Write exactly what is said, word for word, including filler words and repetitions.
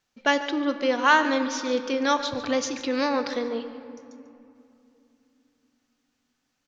Pas tout l'opéra, même si les ténors sont classiquement entraînés.